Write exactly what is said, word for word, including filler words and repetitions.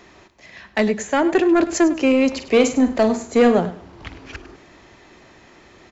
Александр Марцинкевич, песня «Толстела».